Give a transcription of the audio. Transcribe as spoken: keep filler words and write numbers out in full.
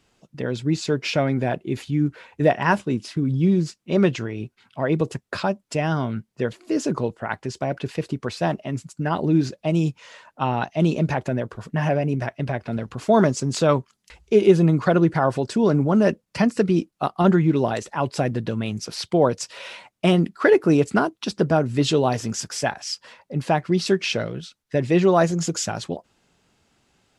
There's research showing that if you, that athletes who use imagery are able to cut down their physical practice by up to fifty percent and not lose any, uh, any impact on their, not have any impact on their performance. And so it is an incredibly powerful tool and one that tends to be uh, underutilized outside the domains of sports. And critically, it's not just about visualizing success. In fact, research shows that visualizing success will